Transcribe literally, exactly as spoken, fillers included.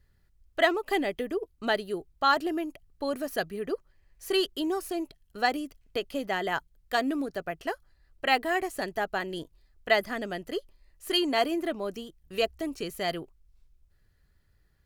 ప్రముఖ నటుడు మరియు పార్లమెంట్ పూర్వ సభ్యుడు శ్రీ ఇన్నోసెంట్ వరీద్ ఠెక్కెథాలా కన్నుమూత పట్ల ప్రగాఢ సంతాపాన్ని ప్రధాన మంత్రి శ్రీ నరేంద్ర మోదీ వ్యక్తం చేశారు.